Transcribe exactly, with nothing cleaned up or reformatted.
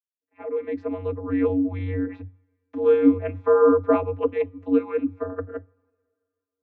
How do we make someone look real weird? Blue and fur, probably. Blue and fur.